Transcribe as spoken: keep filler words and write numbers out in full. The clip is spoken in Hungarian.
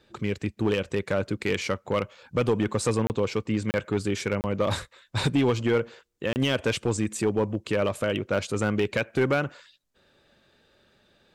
miért itt túlértékeltük, és akkor bedobjuk a szezon utolsó tíz mérkőzésére majd a, a Diósgyőr nyertes pozícióból bukja el a feljutást az en bé kettőben.